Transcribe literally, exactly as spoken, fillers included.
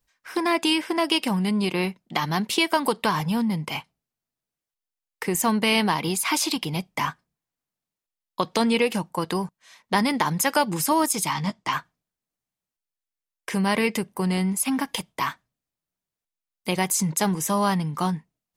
흔하디 흔하게 겪는 일을 나만 피해간 것도 아니었는데. 그 선배의 말이 사실이긴 했다. 어떤 일을 겪어도 나는 남자가 무서워지지 않았다. 그 말을 듣고는 생각했다. 내가 진짜 무서워하는 건